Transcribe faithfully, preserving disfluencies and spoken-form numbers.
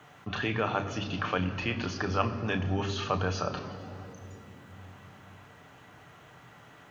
Im Träger hat sich die Qualität des gesamten Entwurfs verbessert.